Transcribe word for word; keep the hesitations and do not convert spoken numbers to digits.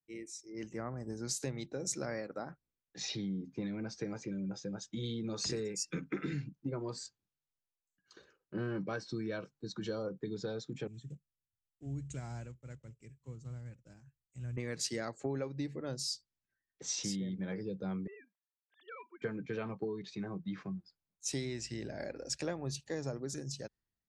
Y sí, últimamente esos temitas, la verdad. Sí, tiene buenos temas, tiene buenos temas. Y no Sí, sí, sé, sí. digamos, mm, va a estudiar, ¿te escucha, te gusta escuchar música? Uy, claro, para cualquier cosa, la verdad. En la universidad, full audífonos, Sí, mira que siempre. yo también. Yo, no- yo ya no puedo ir sin audífonos. Sí, sí, la verdad es que la música es algo esencial.